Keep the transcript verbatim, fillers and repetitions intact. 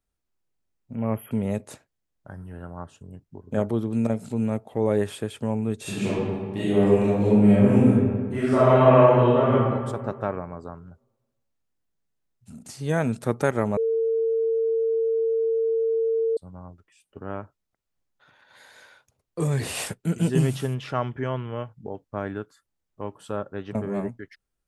Masumiyet. Bence öyle masumiyet burada. Ya bu bundan bunlar kolay eşleşme olduğu için bir yorumda bulunmuyorum da. Bir Zamanlar Anadolu'da mı? Yoksa Tatar Ramazan mı? Yani Tatar Ramazan. Sana aldık üst tura. Ay. Bizim için şampiyon mu Bolt Pilot? Yoksa Recep İvedik Tamam. üç.